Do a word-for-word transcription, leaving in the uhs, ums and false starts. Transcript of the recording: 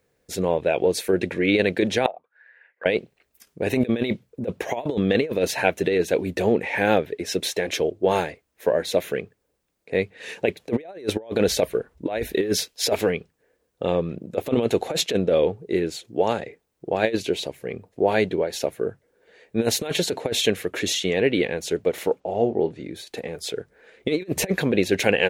and all of that. Well, it's for a degree and a good job, right? I think the many the problem many of us have today is that we don't have a substantial why for our suffering. Okay, like the reality is we're all going to suffer. Life is suffering. Um, the fundamental question, though, is why? Why is there suffering? Why do I suffer? And that's not just a question for Christianity to answer, but for all worldviews to answer. You know, even tech companies are trying to